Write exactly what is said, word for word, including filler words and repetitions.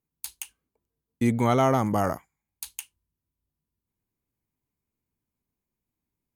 Eégún aláràǹbarà.